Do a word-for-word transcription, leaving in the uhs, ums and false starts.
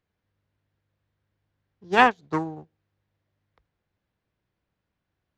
я жду